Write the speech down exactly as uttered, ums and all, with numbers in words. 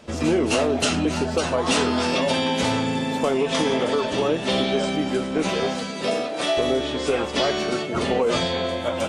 It's new. Why don't you pick this up by ear? No. Just by listening to her play. She just, she just did this. So then she said, it's my church, your voice.